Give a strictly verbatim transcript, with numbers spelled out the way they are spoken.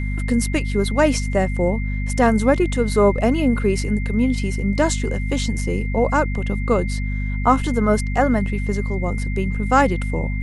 Conspicuous waste, therefore, stands ready to absorb any increase in the community's industrial efficiency or output of goods after the most elementary physical wants have been provided for.